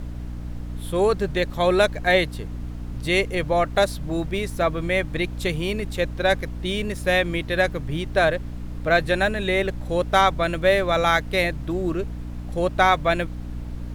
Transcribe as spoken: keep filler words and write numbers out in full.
शोध देखौलक अछि जे Abbott's booby सभमे वृक्षहीन क्षेत्रक तीन सए मीटरक भीतर प्रजनन लेल खोता बनबयवलाकेँ दूर खोता बन